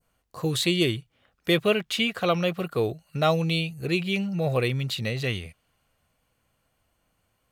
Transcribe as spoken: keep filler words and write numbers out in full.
खौसेयै, बेफोर थि खालामनायफोरखौ नावनि रिगिं महरै मिन्थिनाय जायो।